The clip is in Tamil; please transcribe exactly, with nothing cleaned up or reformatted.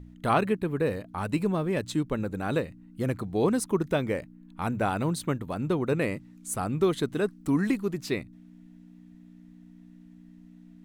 டார்கெட்ட விட அதிகமாவே அச்சீவ் பண்ணதுனால எனக்கு போனஸ் குடுத்தாங்க, அந்த அனௌன்ஸ்மென்ட் வந்த உடனே சந்தோஷத்துல துள்ளி குதிச்சேன்.